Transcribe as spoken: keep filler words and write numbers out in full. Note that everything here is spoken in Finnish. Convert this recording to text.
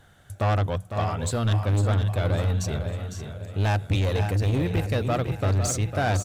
tarkoittaa, niin se on ehkä hyvä nyt käydä ensin läpi. Eli se hyvin pitkälti tarkoittaa siis sitä, että